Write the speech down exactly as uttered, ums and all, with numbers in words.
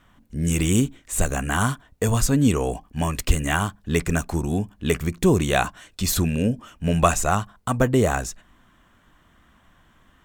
Nyeri, Sagana, Ewaso Nyiro, Mount Kenya, Lake Nakuru, Lake Victoria, Kisumu, Mombasa, Aberdares.